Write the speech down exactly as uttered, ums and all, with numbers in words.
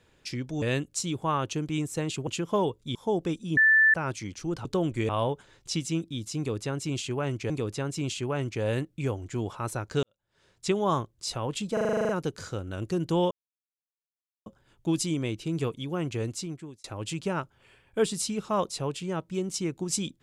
徐部员计划征兵三十万之后，以后备役大举出逃动员，迄今已经有将近十万人，有将近十万人涌入哈萨克，前往乔治亚的可能更多。估计每天有一万人进入乔治亚。二十七号，乔治亚边界估计